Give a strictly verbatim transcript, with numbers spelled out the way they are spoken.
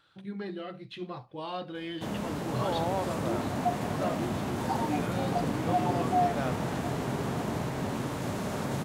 Um pouquinho melhor, que tinha uma quadra, aí a gente fazia o racha com os adultos, os adultos com as crianças.